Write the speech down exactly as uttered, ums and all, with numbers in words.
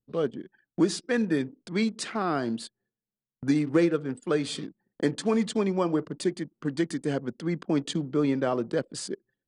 budget. We're spending three times the rate of inflation. In twenty twenty-one, we're predicted, predicted to have a three point two billion dollars deficit.